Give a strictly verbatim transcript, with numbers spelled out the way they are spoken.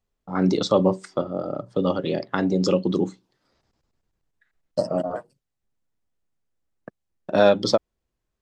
عندي إصابة في في ظهري، يعني عندي انزلاق غضروفي. آه، بصراحة